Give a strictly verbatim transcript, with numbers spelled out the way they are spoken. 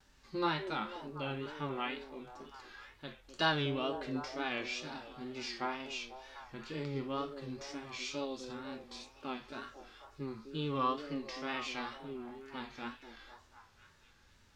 Like that, that is how I something. A dammy welcome trash, and you trash. A dammy welcome trash souls and like that. You welcome trash, like that.